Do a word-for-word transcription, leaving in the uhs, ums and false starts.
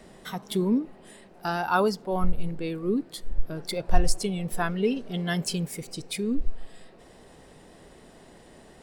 Khartoum. Uh, I was born in Beirut uh, to a Palestinian family in nineteen fifty-two.